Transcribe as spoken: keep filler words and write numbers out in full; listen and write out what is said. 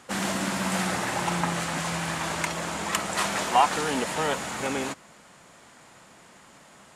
Locker in the front, I mean.